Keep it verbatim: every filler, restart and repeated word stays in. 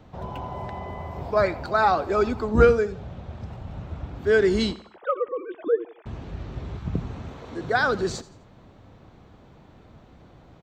It's like cloud. Yo, you can really feel the heat. The guy was just